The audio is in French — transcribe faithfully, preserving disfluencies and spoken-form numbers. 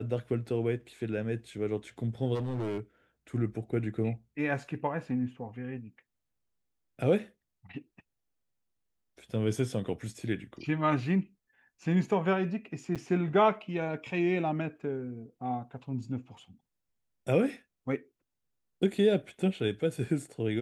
Dark Walter White qui fait de la meth, tu vois, genre tu comprends vraiment le, tout le pourquoi du comment. Et à ce qui paraît, c'est une histoire véridique. Ah ouais? Oui. Putain, ouais, ça c'est encore plus stylé du coup. J'imagine. C'est une histoire véridique et c'est c'est le gars qui a créé la meth euh, à quatre-vingt-dix-neuf pour cent. Ah ouais? Oui. Ok, ah putain, je savais pas, c'est c'est trop rigolo.